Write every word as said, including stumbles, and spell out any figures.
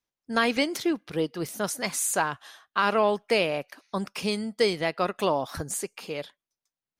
Wna i fynd rhywbryd wythnos nesa ar ôl deg ond cyn deuddeg o'r gloch yn sicr.